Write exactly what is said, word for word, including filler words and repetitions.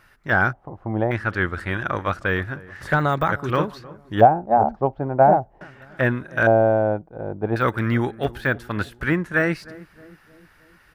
Ja, Formule één gaat weer beginnen. Oh, wacht even. Ze gaan naar Baku, dat klopt. Toch? Ja, ja, dat klopt inderdaad. Ja. En uh, uh, er is ook een nieuwe opzet van de sprintrace.